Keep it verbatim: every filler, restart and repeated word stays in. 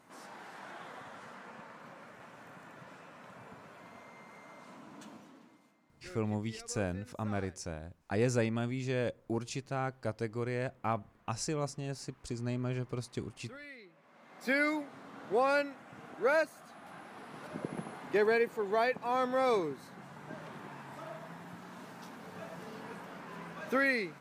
filmových cen v Americe a je zajímavý, že určitá kategorie a asi vlastně si přiznejme, že prostě určitě two, one, rest. Get ready for right arm rows. Three.